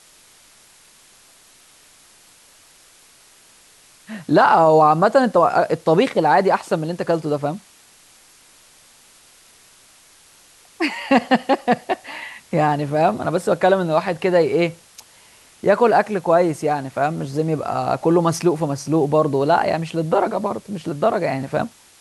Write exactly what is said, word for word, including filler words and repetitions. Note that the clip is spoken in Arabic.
لا هو عامة انت الطبيخ العادي احسن من اللي انت اكلته ده، فاهم؟ يعني فاهم، انا بس بتكلم ان الواحد كده ايه، ياكل اكل كويس يعني، فاهم؟ مش زي ما يبقى كله مسلوق في مسلوق برضه، لا يعني مش للدرجة برضه، مش للدرجة يعني، فاهم؟